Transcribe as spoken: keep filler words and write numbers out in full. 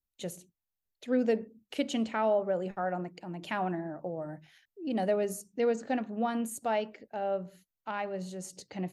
just threw the kitchen towel really hard on the on the counter, or, you know, there was there was kind of one spike of I was just kind of